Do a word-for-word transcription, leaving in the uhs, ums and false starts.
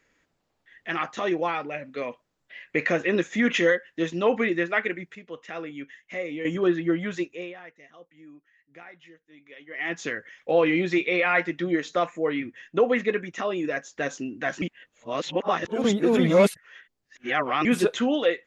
And I'll tell you why I'd let him go. Because in the future, there's nobody, there's not going to be people telling you, hey, you're, you're using A I to help you guide your your answer. Oh, you're using A I to do your stuff for you. Nobody's going to be telling you that's, that's, that's me. Yeah, Ron, use the tool. It,